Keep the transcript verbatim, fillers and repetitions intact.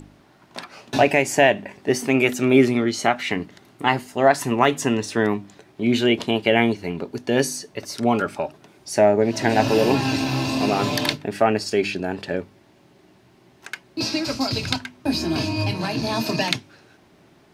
Like I said, this thing gets amazing reception. I have fluorescent lights in this room. Usually you can't get anything, but with this, it's wonderful. So let me turn it up a little. Hold on. Let me find a station then too. Clear to partly personal, and right now for back.